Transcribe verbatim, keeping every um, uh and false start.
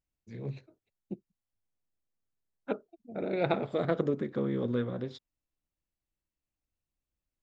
يقول أنا هاخ هاخده take away والله معلش.